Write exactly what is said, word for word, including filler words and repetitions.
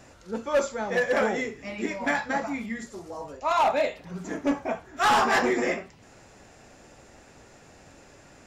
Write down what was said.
The first round was cool. he, he, Ma Matthew used to love it. Ah, oh, man! Ah, Matthew's in!